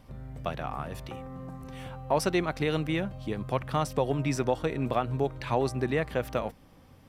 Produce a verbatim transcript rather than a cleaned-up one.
bei der AfD. Außerdem erklären wir hier im Podcast, warum diese Woche in Brandenburg tausende Lehrkräfte auf